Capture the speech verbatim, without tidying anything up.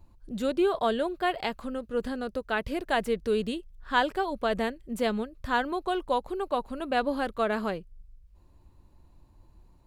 যদিও অলঙ্কার এখনও প্রধানত কাঠের কাজের তৈরি, হালকা উপাদান যেমন থার্মোকল কখনও কখনও ব্যবহার করা হয়।